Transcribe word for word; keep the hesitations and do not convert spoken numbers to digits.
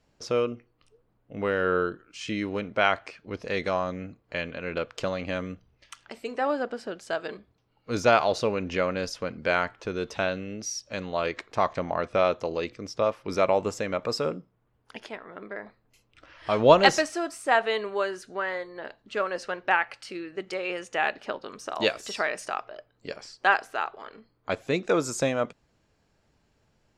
episode where she went back with Aegon and ended up killing him. I think that was episode seven. Was that also when Jonas went back to the Tens and like talked to Martha at the lake and stuff? Was that all the same episode? I can't remember. I want to. Episode seven was when Jonas went back to the day his dad killed himself. Yes. To try to stop it. Yes. That's that one. I think that was the same episode.